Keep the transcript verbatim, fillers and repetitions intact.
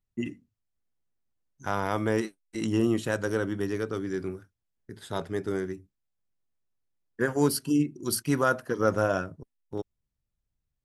ये- हाँ हाँ, मैं यही हूँ शायद, अगर अभी भेजेगा तो अभी दे दूंगा। ये तो साथ में तो मैं भी। मैं वो उसकी उसकी बात कर रहा था।